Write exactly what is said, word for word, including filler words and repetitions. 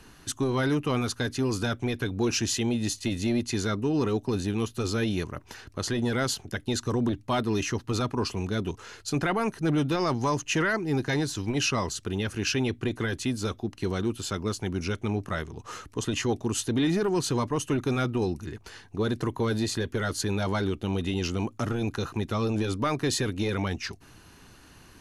Валюту она скатилась до отметок больше семьдесят девять за доллар и около девяносто за евро. Последний раз так низко рубль падал еще в позапрошлом году. Центробанк наблюдал обвал вчера и, наконец, вмешался, приняв решение прекратить закупки валюты согласно бюджетному правилу. После чего курс стабилизировался, вопрос только надолго ли. Говорит руководитель операций на валютном и денежном рынках Металлинвестбанка Сергей Романчук.